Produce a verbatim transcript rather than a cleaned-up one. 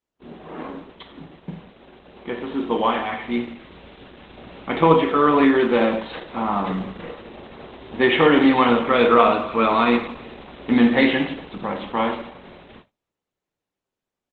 I guess this is the y-axis. I told you earlier that um, they shorted me one of the threaded rods. Well, I am impatient. Surprise, surprise.